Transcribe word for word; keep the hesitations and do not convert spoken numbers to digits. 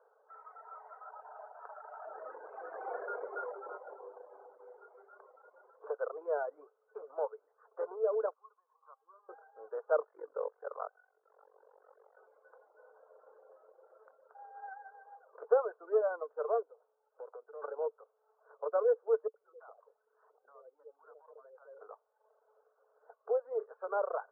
Se dormía allí, inmóvil. Tenía una fuerte sensación de estar siendo observado. Quizá me estuvieran observando por control remoto. O tal vez fuese... No hay ninguna forma de saberlo. Puede sonar raro,